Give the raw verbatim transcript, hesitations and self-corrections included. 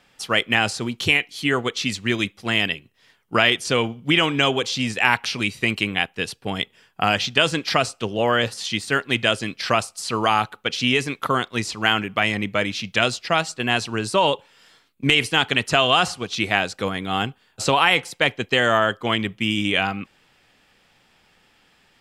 right now, so we can't hear what she's really planning, right? So we don't know what she's actually thinking at this point. Uh, she doesn't trust Dolores. She certainly doesn't trust Serac, but she isn't currently surrounded by anybody she does trust, and as a result, Maeve's not going to tell us what she has going on. So I expect that there are going to be um,